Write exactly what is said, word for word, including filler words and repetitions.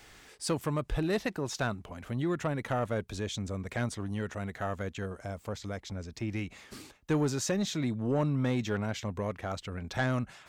So from a political standpoint, when you were trying to carve out positions on the council, when you were trying to carve out your uh, first election as a T D, there was essentially one major national broadcaster in town